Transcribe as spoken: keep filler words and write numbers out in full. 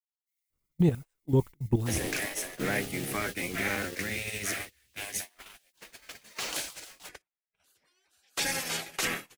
Smith looked blank. Like you fucking got reason.